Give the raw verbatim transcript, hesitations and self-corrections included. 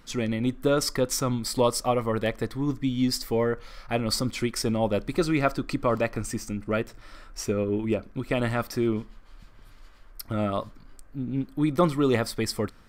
terrain, and it does cut some slots out of our deck that would be used for, I don't know, some tricks and all that, because we have to keep our deck consistent, right? So yeah, we kind of have to, uh, we don't really have space for